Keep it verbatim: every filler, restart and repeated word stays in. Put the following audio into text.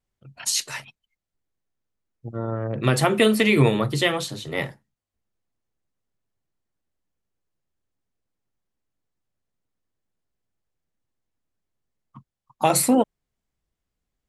確かに。うん。まあ、チャンピオンズリーグも負けちゃいましたしね。あ、そう。